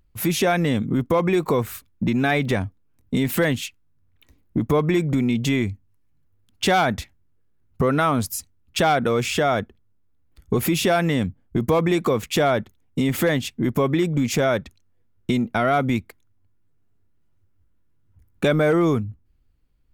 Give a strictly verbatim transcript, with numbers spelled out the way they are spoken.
Official name: Republic of the Niger. In French: République du Niger. Chad, pronounced Chad or Chad. Official name: Republic of Chad. In French: République du Chad. In Arabic: Cameroon.